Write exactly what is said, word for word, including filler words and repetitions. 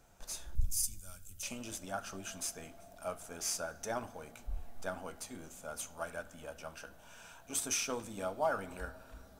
You can see that it changes the actuation state of this uh, downhoik, downhoik tooth that's right at the uh, junction. Just to show the uh, wiring here,